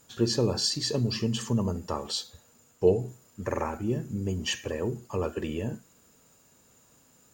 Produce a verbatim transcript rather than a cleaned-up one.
Expressa les sis emocions fonamentals: por, ràbia, menyspreu, alegria...